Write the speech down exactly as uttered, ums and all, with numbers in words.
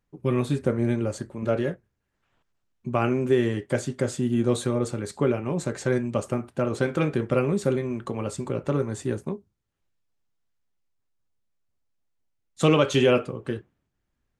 bueno, no sé si también en la secundaria, van de casi casi doce horas a la escuela, ¿no? O sea, que salen bastante tarde. O sea, entran temprano y salen como a las cinco de la tarde, me decías, ¿no? Solo bachillerato, ok.